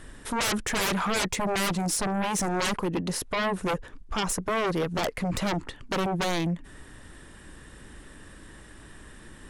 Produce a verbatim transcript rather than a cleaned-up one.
Love tried hard to imagine some reason likely to disprove the possibility of that contempt, but in vain.